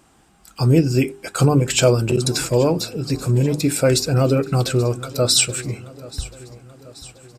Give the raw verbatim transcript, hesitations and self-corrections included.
Amid the economic challenges that followed, the community faced another natural catastrophe.